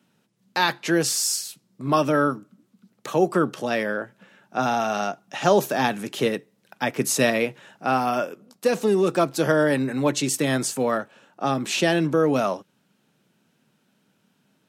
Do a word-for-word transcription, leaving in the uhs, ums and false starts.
actress, mother, poker player, uh, health advocate, I could say. Uh, definitely look up to her and, and what she stands for. Um, Shannon Burwell.